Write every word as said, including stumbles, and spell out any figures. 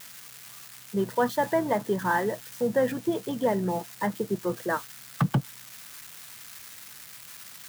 Les trois chapelles latérales sont ajoutées également à cette époque-là.